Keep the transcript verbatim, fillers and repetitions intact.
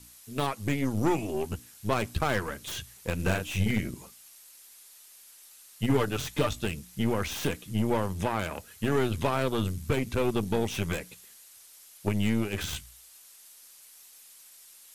not be ruled by tyrants, and that's you. You are disgusting. You are sick. You are vile. You're as vile as Beto the Bolshevik when you ex-